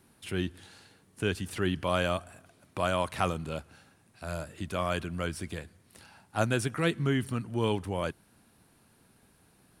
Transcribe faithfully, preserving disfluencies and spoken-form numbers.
thirty-three by our, by our calendar. Uh, he died and rose again. And there's a great movement worldwide